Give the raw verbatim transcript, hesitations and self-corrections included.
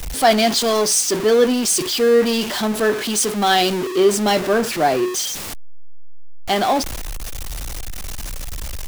Financial stability, security, comfort, peace of mind is my birthright. And also